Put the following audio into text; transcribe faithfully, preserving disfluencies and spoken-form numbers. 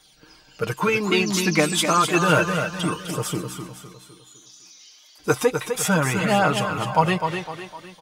But a queen needs to get started early to look for food. The thick, furry hairs on her body